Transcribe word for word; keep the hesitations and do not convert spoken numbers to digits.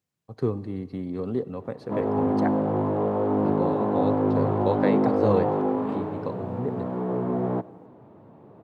Ờ, thường thì thì huấn luyện nó phải sẽ phải có chặng, nó có có, kiểu, có cái cạc giờ ấy, thì thì cậu mới huấn luyện được.